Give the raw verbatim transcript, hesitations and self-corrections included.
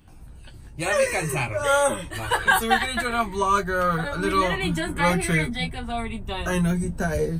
Yami Cansaro. So we're gonna join a vlog or a little literally just got road here trip. And Jacob's already done. I know, he's tired.